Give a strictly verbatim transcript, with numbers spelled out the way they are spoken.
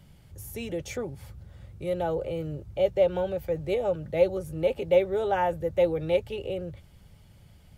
see the truth, you know. And at that moment for them, they was naked. They realized that they were naked, and